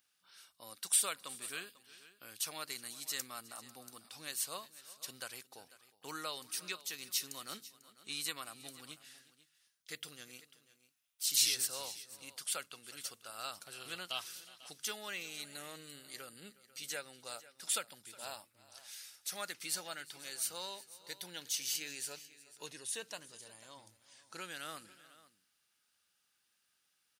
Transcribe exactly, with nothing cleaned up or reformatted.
어, 특수활동비를 청와대에 있는 이재만 안봉근 통해서 전달했고, 놀라운 충격적인 증언은 이재만 안봉근이 대통령이 지시해서 이 특수활동비를 줬다. 그러면 국정원에 있는 이런 비자금과 특수활동비가 청와대 비서관을 통해서 대통령 지시에 의해서 어디로 쓰였다는 거잖아요. 그러면은